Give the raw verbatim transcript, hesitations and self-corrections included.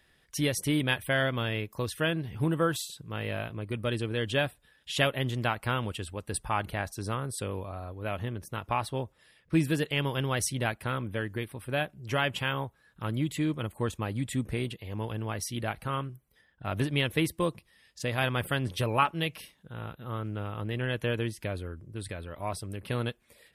T S T, Matt Farah, my close friend, Hooniverse, my uh, my good buddies over there, Jeff, shout engine dot com, which is what this podcast is on. So uh, without him, it's not possible. Please visit ammo N Y C dot com. I'm very grateful for that. Drive channel on YouTube, and of course my YouTube page, ammo N Y C dot com. Uh, visit me on Facebook. Say hi to my friends Jalopnik uh, on uh, on the internet. There, these guys are those guys are awesome. They're killing it.